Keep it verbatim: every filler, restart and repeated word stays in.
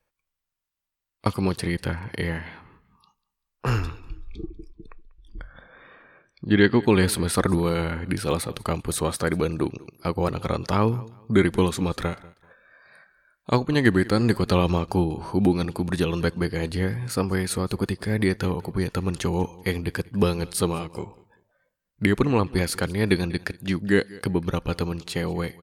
Aku mau cerita, ya. Jadi aku kuliah semester dua di salah satu kampus swasta di Bandung. Aku anak rantau dari Pulau Sumatera. Aku punya gebetan di kota lama aku. Hubunganku berjalan baik-baik aja sampai suatu ketika dia tahu aku punya teman cowok yang deket banget sama aku. Dia pun melampiaskannya dengan deket juga ke beberapa teman cewek